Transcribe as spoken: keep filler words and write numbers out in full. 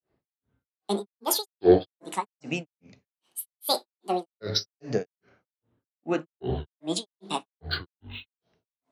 In industries decline between say the extended would major impact